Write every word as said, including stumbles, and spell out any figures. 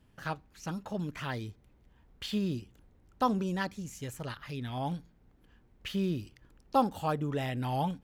ครับสังคมไทยพี่ต้องมีหน้าที่เสียสละให้น้องพี่ต้องคอยดูแลน้อง